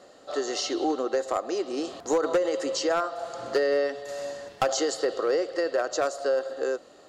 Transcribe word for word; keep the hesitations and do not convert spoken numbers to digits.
șaptezeci și unu de familii vor beneficia de aceste proiecte, de această